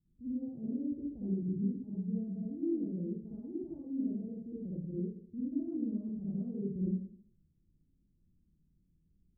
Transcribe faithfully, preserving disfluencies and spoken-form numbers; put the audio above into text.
प्रिय ओलम्पिक् अद्य बर्लिन्नगरे कार्यकारिमण्डलस्य मध्ये क्रीडामिमां समावेष्टुं